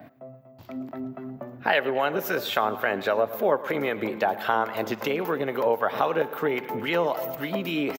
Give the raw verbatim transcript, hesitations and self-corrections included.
Hi everyone, this is Sean Frangella for Premium Beat dot com, and today we're going to go over how to create real three D